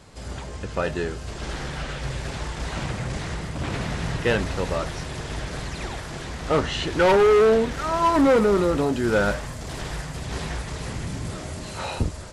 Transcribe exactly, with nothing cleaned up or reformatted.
if I do. Get him, Killbox. Oh shit, no! No, no, no, no, don't do that.